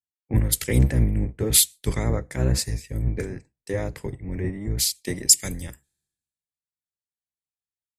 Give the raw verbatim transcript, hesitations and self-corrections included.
Unos treinta minutos duraba cada sesión del Teatro y Modillos de España.